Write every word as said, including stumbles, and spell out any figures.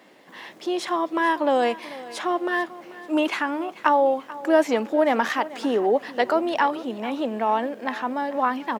พี่ชอบมากเลยชอบมากมีทั้งเอาเกลือสีชมพูเนี่ยมาขัดผิวแล้วก็มีเอาหินเนี่ยหินร้อนนะคะมาวางที่หลัง